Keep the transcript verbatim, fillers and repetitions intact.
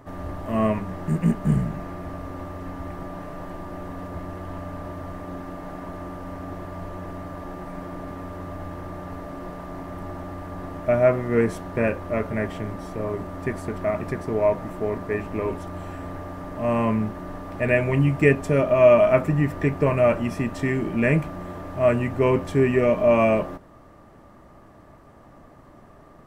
Um, I have a very bad uh, connection, so it takes the time. It takes a while before the page loads. Um, and then when you get to uh, after you've clicked on uh, E C two link, uh, you go to your uh,